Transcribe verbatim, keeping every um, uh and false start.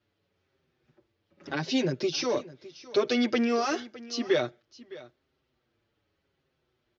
Афина, ты чё? Кто-то не поняла тебя?